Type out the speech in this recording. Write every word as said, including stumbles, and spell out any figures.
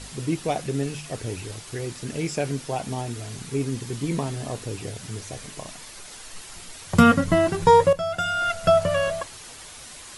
The B-flat diminished arpeggio creates an A seven flat nine ring, leading to the D minor arpeggio in the second bar.